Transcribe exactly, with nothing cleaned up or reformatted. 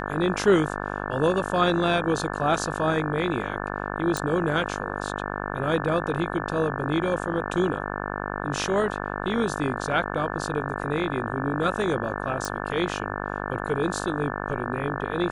And in truth, although the fine lad was a classifying maniac, he was no naturalist, and I doubt that he could tell a bonito from a tuna. In short, he was the exact opposite of the Canadian who knew nothing about classification, but could instantly put a name to any